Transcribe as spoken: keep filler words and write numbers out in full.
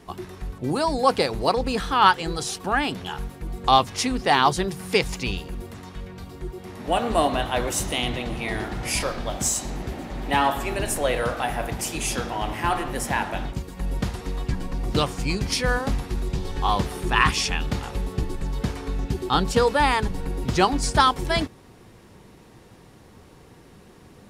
We'll look at what'll be hot in the spring of two thousand fifty. One moment I was standing here shirtless. Now, a few minutes later, I have a t-shirt on. How did this happen? The future of fashion. Until then, don't stop thinking.